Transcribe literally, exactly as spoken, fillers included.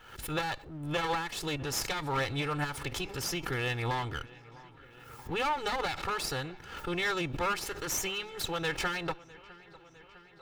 so that they'll actually discover it and you don't have to keep the secret any longer. We all know that person who nearly bursts at the seams when they're trying to